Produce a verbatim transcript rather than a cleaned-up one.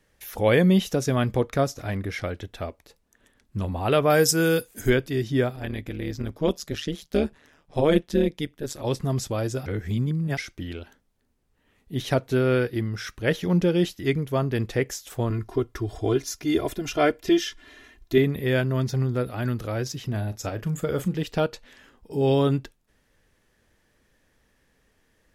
Ich freue mich, dass ihr meinen Podcast eingeschaltet habt. Normalerweise hört ihr hier eine gelesene Kurzgeschichte. Heute gibt es ausnahmsweise ein Hörspiel. Ich hatte im Sprechunterricht irgendwann den Text von Kurt Tucholsky auf dem Schreibtisch, den er neunzehnhunderteinunddreißig in einer Zeitung veröffentlicht hat. Und